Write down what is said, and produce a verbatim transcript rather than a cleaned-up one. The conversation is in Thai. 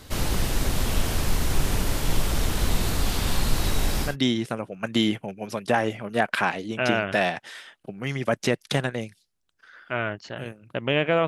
มันดีสำหรับผมมันดีผมผมสนใจผมอยากขายจ อ่า ริง ๆ แต่ผมไม่มีบัดเจ็ตแค่นั้นเองอ่าใช่ เออ แต่ไม่งั้นก็ต้อง